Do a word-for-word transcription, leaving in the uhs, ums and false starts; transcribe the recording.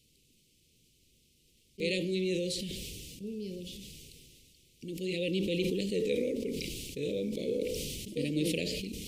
Era muy miedosa. Muy miedosa. No podía ver ni películas de terror porque te daban pavor. Era muy frágil.